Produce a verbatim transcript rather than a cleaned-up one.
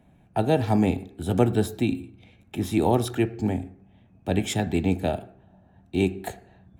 अगर हमें ज़बरदस्ती किसी और स्क्रिप्ट में परीक्षा देने का एक